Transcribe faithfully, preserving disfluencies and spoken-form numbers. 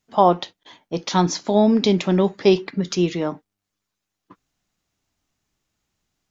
pod, it transformed into an opaque material.